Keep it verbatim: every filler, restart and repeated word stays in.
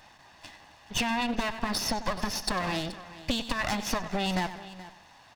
During their pursuit of the story, Peter and Sabrina